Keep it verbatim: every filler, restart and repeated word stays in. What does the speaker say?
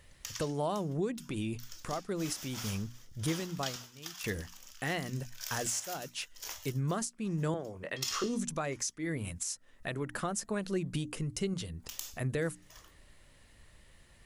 The law would be, properly speaking, given by nature, and, as such, it must be known and proved by experience, and would consequently be contingent, and therefore